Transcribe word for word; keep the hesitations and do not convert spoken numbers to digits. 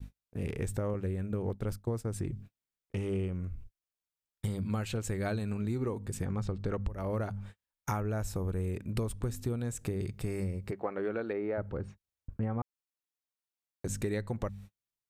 eh, he estado leyendo otras cosas y eh, eh, Marshall Segal en un libro que se llama Soltero por Ahora habla sobre dos cuestiones que, que, que cuando yo la leía pues me llamaba, pues quería compartir